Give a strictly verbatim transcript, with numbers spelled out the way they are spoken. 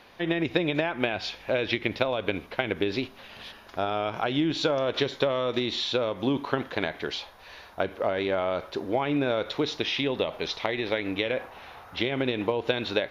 Anything in that mess. As you can tell, I've been kind of busy. Uh, I use uh, just uh, these uh, blue crimp connectors. I, I uh, wind the, twist the shield up as tight as I can get it, jam it in both ends of that